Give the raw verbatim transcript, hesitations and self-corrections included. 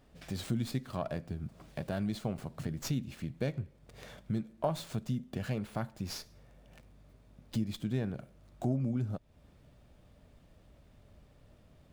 det selvfølgelig sikrer, at, at der er en vis form for kvalitet i feedbacken, men også fordi det rent faktisk giver de studerende gode muligheder